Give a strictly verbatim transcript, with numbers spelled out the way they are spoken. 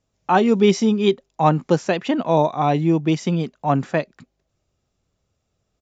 Are you basing it on perception or are you basing it on fact?